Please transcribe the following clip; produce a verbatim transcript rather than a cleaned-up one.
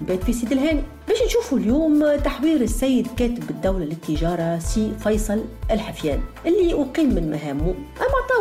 بيت في سيد الهاني. باش نشوفوا اليوم تحوير السيد كاتب الدولة للتجارة سي فيصل الحفيان اللي أقيم من مهامه. أما